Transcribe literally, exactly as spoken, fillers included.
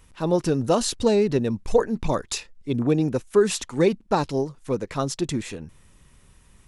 Hamilton thus played an important part in winning the first great battle for the Constitution.